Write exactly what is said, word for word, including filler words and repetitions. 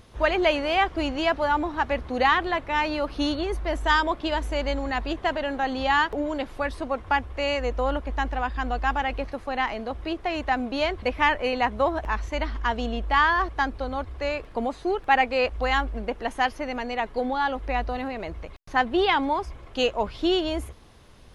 ¿Cuál es la idea? Que hoy día podamos aperturar la calle O'Higgins. Pensábamos que iba a ser en una pista, pero en realidad hubo un esfuerzo por parte de todos los que están trabajando acá para que esto fuera en dos pistas y también dejar eh, las dos aceras habilitadas, tanto norte como sur, para que puedan desplazarse de manera cómoda los peatones, obviamente. Sabíamos que O'Higgins